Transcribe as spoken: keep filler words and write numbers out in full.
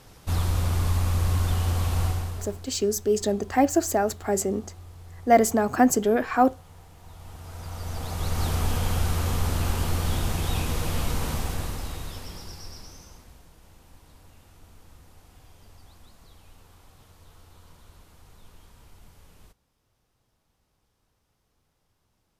of tissues based on the types of cells present. Let us now consider how